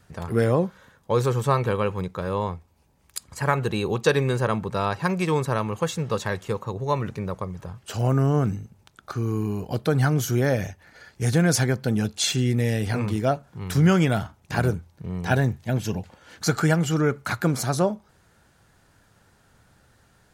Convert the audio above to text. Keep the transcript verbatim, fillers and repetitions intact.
왜요? 어디서 조사한 결과를 보니까요. 사람들이 옷 잘 입는 사람보다 향기 좋은 사람을 훨씬 더 잘 기억하고 호감을 느낀다고 합니다. 저는 그 어떤 향수에 예전에 사귀었던 여친의 향기가 음, 음. 두 명이나 다른 음. 다른 향수로. 그래서 그 향수를 가끔 사서